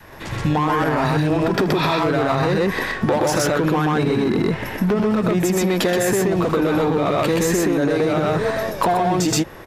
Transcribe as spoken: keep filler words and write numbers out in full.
मार रहा है, मोटू भाग रहा है बॉक्सर को मारने के लिए। दोनों का बीच में कैसे मुकाबला होगा, कैसे लड़ेगा, कौन जीत